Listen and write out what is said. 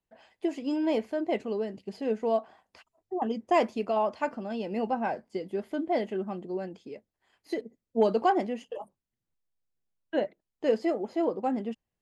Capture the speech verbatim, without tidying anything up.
就是因为分配出了问题，所以说他生产力再提高，他可能也没有办法解决分配的这个上的这个问题。所以我的观点就是对，对，所以我所以我的观点就是